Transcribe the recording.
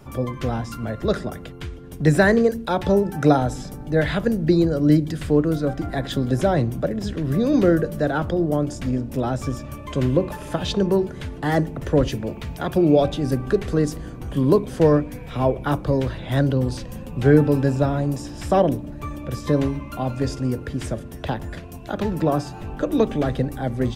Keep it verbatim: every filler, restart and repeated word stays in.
Apple Glass might look like. Designing an Apple Glass. There haven't been leaked photos of the actual design, but it is rumored that Apple wants these glasses to look fashionable and approachable. Apple Watch is a good place to look for how Apple handles wearable designs, subtle, but still obviously a piece of tech. Apple Glass could look like an average